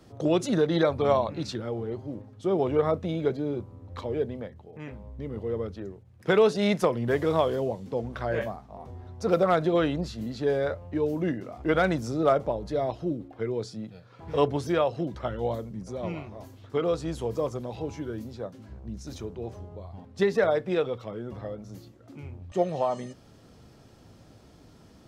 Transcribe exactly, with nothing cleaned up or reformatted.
国际的力量都要一起来维护，所以我觉得他第一个就是考验你美国，嗯，你美国要不要介入？佩洛西一走，你雷根号也往东开嘛，啊，这个当然就会引起一些忧虑了。原来你只是来保驾护佩洛西，而不是要护台湾，你知道吗？啊、嗯，佩洛西所造成的后续的影响，你自求多福吧。接下来第二个考验是台湾自己了，嗯，中华民。